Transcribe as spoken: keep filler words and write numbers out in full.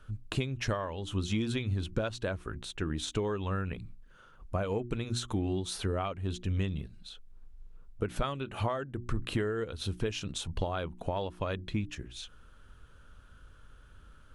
King Charles was using his best efforts to restore learning by opening schools throughout his dominions, but found it hard to procure a sufficient supply of qualified teachers.